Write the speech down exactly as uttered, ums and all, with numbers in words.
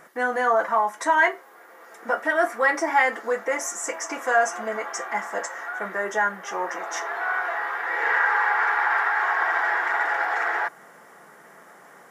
nil nil at half-time. But Plymouth went ahead with this sixty-first minute effort from Bojan Djordjic.